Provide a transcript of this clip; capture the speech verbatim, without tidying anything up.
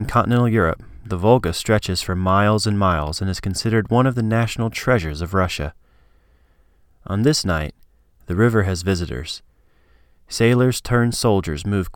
In continental Europe, the Volga stretches for miles and miles and is considered one of the national treasures of Russia. On this night, the river has visitors. Sailors turned soldiers move